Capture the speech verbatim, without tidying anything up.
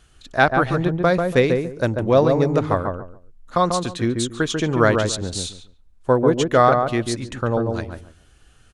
apprehended by faith and dwelling in the heart, constitutes Christian righteousness, for which God gives eternal life.